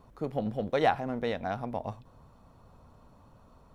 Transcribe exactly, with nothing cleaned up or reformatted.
คือผมผมก็อยากให้มันเป็นอย่างนั้นครับหมอ